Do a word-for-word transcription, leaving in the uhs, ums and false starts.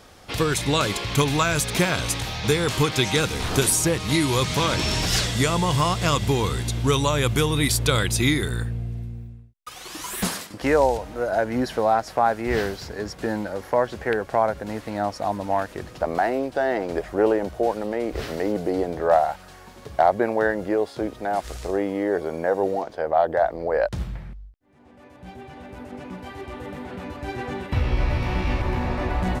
First light to last cast, they're put together to set you apart. Yamaha Outboards. Reliability starts here. Gill that I've used for the last five years has been a far superior product than anything else on the market. The main thing that's really important to me is me being dry. I've been wearing Gill suits now for three years and never once have I gotten wet.